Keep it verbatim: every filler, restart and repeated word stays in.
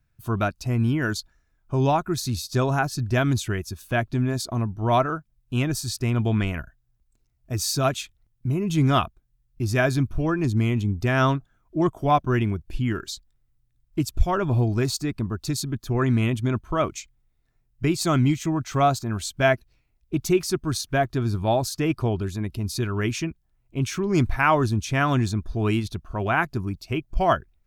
For about ten years, Holacracy still has to demonstrate its effectiveness on a broader and a sustainable manner. As such, managing up is as important as managing down or cooperating with peers. It's part of a holistic and participatory management approach. Based on mutual trust and respect, it takes the perspectives of all stakeholders into consideration and truly empowers and challenges employees to proactively take part